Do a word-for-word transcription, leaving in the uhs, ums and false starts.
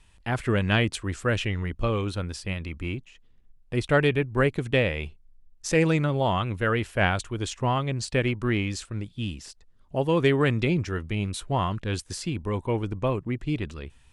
After a night's refreshing repose on the sandy beach, they started at break of day, sailing along very fast with a strong and steady breeze from the east, although they were in danger of being swamped as the sea broke over the boat repeatedly.